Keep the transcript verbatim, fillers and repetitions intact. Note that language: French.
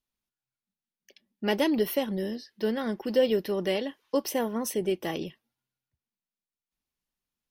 Madame de Ferneuse donna un coup d'œil autour d'elle, observant ces détails.